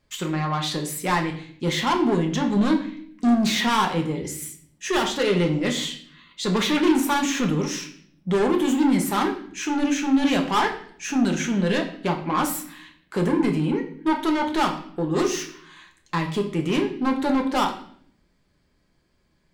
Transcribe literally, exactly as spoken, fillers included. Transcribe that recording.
oluşturmaya başlarız. Yani yaşam boyunca bunu inşa ederiz. Şu yaşta evlenilir. İşte başarılı insan şudur. Doğru düzgün insan şunları şunları yapar, şunları şunları yapmaz. Kadın dediğin nokta nokta olur. Erkek dediğin nokta nokta